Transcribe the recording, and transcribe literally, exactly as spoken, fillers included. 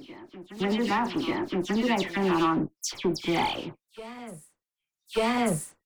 When did that begin? When did I turn that on today? Yes. Yes.